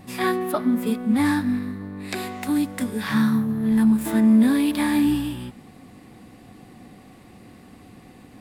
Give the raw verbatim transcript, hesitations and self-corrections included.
Khát vọng Việt Nam, tôi tự hào là một phần nơi đây.